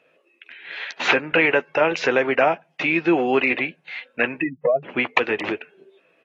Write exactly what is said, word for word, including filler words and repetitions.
சென்ற இடத்தால் செலவிடாத் தீது ஓரிரி நன்றின்பால் உய்ப்ப தறிவர்.